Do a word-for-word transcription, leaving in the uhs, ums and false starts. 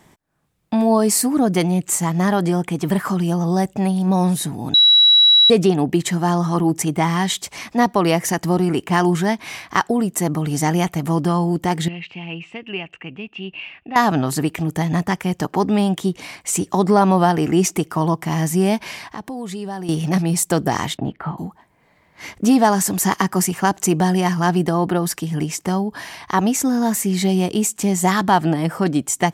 Môj súrodenec sa narodil, keď vrcholil letný monzún. Dedinu bičoval horúci dážď, na poliach sa tvorili kaluže a ulice boli zaliate vodou, takže ešte aj sedliacké deti, dávno zvyknuté na takéto podmienky, si odlamovali listy kolokázie a používali ich namiesto dáždnikov. Dívala som sa, ako si chlapci balia hlavy do obrovských listov a myslela si, že je iste zábavné chodiť s takým